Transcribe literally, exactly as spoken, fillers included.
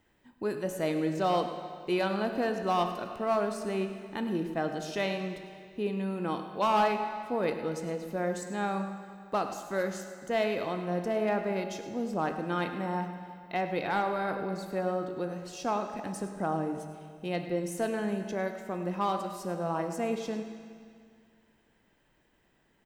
With the same result. The onlookers laughed uproariously, and he felt ashamed. He knew not why, for it was his first snow. Buck's first day on the Daya beach was like a nightmare. Every hour was filled with shock and surprise. He had been suddenly jerked from the heart of civilization